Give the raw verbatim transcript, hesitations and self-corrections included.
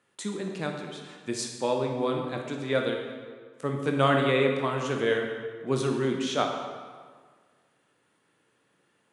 Two encounters, this falling one after the other, from Thénardier upon Javert, was a rude shock.